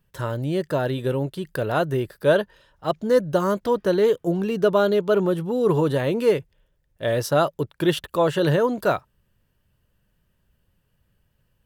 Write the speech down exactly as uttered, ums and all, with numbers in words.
स्थानीय कारीगरों की कला देखकर अपने दाँतों तले उँगली दबाने पर मजबूर हो जाएंगे, ऐसा उत्कृष्ट कौशल है उनका।